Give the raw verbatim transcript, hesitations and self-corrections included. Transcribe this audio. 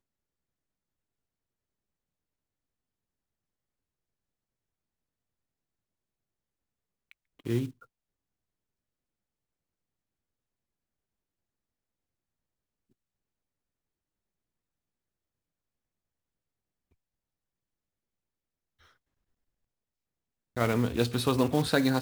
Eita. Caramba, e as pessoas não conseguem